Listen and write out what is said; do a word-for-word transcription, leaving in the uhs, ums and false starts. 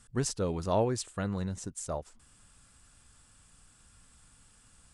Bristow was always friendliness itself.